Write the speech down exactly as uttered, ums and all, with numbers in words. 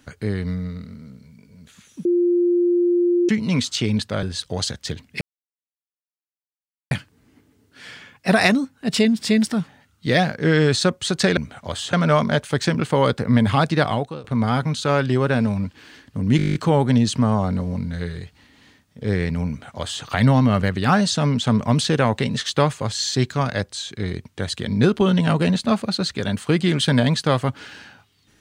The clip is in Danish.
øhm, forsyningstjenester er oversat til. Ja. Er der andet af tjenester? Ja, øh, så, så taler man også man om, at for eksempel for, at man har de der afgrøder på marken, så lever der nogle, nogle mikroorganismer og nogle, øh, øh, nogle også regnorme og hvad ved jeg, som, som omsætter organisk stof og sikrer, at øh, der sker en nedbrydning af organiske stoffer, og så sker der en frigivelse af næringsstoffer.